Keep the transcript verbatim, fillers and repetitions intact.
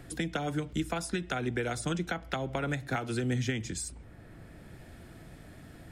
sustentável e facilitar a liberação de capital para mercados emergentes.